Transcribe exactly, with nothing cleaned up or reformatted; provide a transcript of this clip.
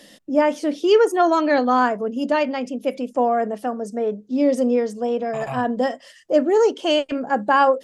Yeah, so he was no longer alive when he died in nineteen fifty-four, and the film was made years and years later. Uh-huh. Um, the it really came about